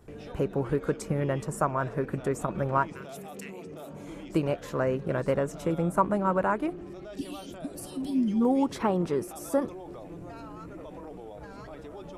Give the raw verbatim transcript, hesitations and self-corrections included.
People who could turn into someone who could do something like then actually, you know, that is achieving something, I would argue. Law changes since